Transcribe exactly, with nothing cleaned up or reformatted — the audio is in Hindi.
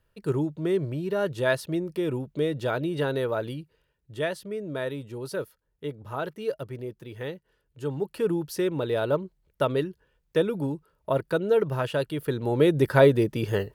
रूप में मीरा जैस्मिन के रूप में जानी जाने वाली जैस्मिन मैरी जोसेफ़ एक भारतीय अभिनेत्री हैं जो मुख्य रूप से मलयालम, तमिल, तेलुगु और कन्नड़ भाषा की फ़िल्मों में दिखाई देती हैं।